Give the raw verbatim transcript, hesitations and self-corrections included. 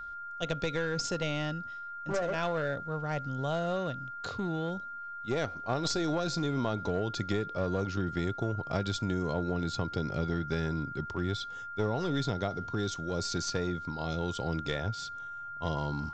like a bigger sedan. And right. so now we're we're riding low and cool. Yeah, honestly, it wasn't even my goal to get a luxury vehicle. I just knew I wanted something other than the Prius. The only reason I got the Prius was to save miles on gas. Um,